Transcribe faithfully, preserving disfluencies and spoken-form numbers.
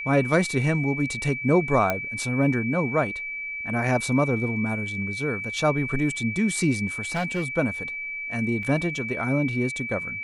My advice to him will be to take no bribe and surrender no right, and I have some other little matters in reserve that shall be produced in due season for Sancho's benefit and the advantage of the island he is to govern.